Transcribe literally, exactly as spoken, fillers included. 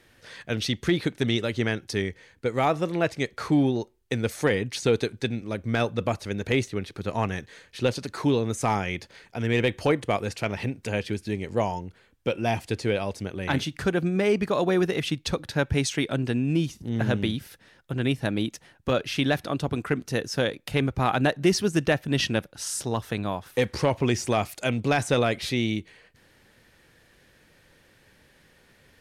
And she pre-cooked the meat like you meant to, but rather than letting it cool in the fridge so that it didn't like melt the butter in the pasty when she put it on it, she left it to cool on the side. And they made a big point about this, trying to hint to her she was doing it wrong, but left her to it ultimately. And she could have maybe got away with it if she tucked her pastry underneath mm. her beef, underneath her meat, but she left it on top and crimped it so it came apart. And that, this was the definition of sloughing off. It properly sloughed. And bless her, like she...